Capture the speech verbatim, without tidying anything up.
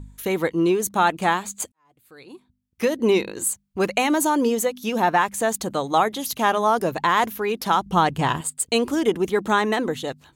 Favorite news podcasts ad-free? Good news. With Amazon Music, you have access to the largest catalog of ad-free top podcasts included with your Prime membership.